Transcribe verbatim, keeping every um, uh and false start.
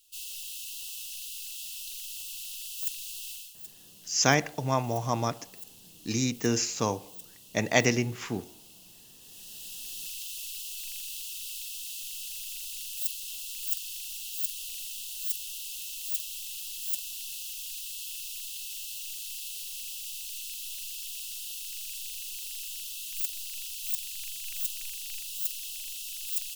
Syed Omar Mohamed, Lee De-Soo, and Adeline Foo.